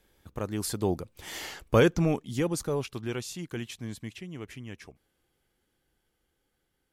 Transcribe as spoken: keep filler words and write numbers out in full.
продлился долго. Поэтому я бы сказал, что для России количественное смягчение вообще ни о чем.